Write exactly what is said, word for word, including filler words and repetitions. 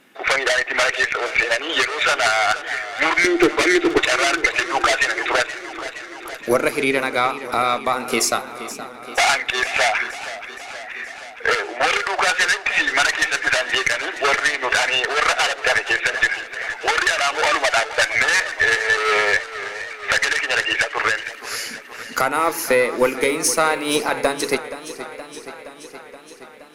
kufa midhaanitti mara keessa ol seenanii yeroo sana murniin tokko inni tokko carraa argate duukaa seenanii turan. Warra hiriira nagaa ba'an keessaa. Ba'an keessaa. Warri duukaa seenatti mana keessatti isaan jeeqanii warri midhaanii warra alatti keessa jiru. Warri alaamoo aluma dhaabbannee sagalee keenya dhageessaa turreen. Kanaaf walga'iin isaanii addaan cite.